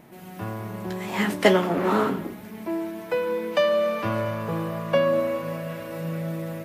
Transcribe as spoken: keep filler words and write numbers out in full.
I have been all along.